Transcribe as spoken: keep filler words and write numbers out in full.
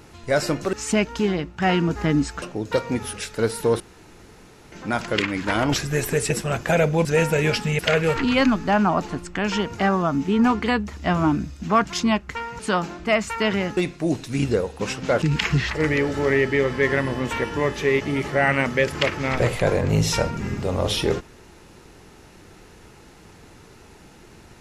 Јас сум прв. Секире, правимо тениску. Утакмицу četrdeset osam na Kalemegdanu. šezdeset treće smo na Karabor, Zvezda još nije radio. I jednog dana otac kaže, evo vam vinograd, evo vam voćnjak, co, testere. I put video košarkaš. Prvi ugovor je bio dve gramofonske ploče i hrana besplatna. Pehare nisam donosio.